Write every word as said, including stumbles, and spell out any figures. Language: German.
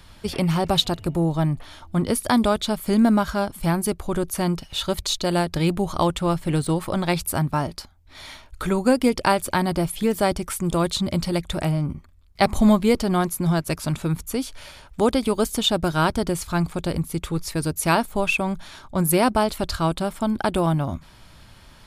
in Halberstadt geboren und ist ein deutscher Filmemacher, Fernsehproduzent, Schriftsteller, Drehbuchautor, Philosoph und Rechtsanwalt. Kluge gilt als einer der vielseitigsten deutschen Intellektuellen. Er promovierte neunzehnhundertsechsundfünfzig, wurde juristischer Berater des Frankfurter Instituts für Sozialforschung und sehr bald Vertrauter von Adorno.